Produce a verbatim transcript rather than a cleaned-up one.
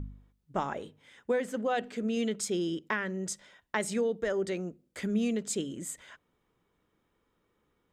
by. Whereas the word community, and as you're building communities,